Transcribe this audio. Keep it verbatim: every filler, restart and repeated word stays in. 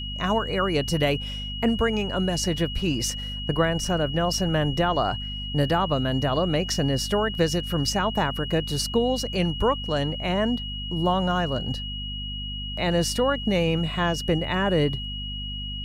our area today and bringing a message of peace. The grandson of Nelson Mandela, Ndaba Mandela, makes an historic visit from South Africa to schools in Brooklyn and Long Island. An historic name has been added